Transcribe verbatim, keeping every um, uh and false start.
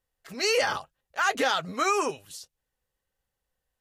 Me out. I got moves.